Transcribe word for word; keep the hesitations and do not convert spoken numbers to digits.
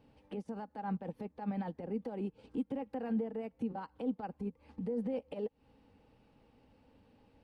que s'adaptaran perfectament al territori i tractaran de reactivar el partit des del